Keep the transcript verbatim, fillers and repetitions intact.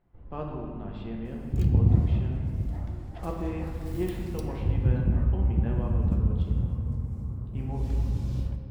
Padł na ziemię i modlił się, aby, jeśli to możliwe, ominęła mu ta godzina. I mówił: